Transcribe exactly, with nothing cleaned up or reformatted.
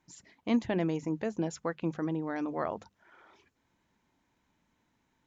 into an amazing business working from anywhere in the world.